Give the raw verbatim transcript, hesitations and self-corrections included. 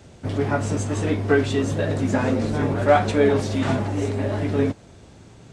We have some specific brochures that are designed for actuarial students, people in